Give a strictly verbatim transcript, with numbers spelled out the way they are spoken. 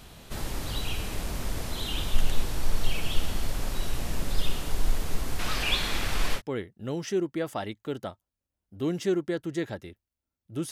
पळय णवशें रुपया फारीक करतां. दोनशें रुपया तुजे खातीर. दुसरे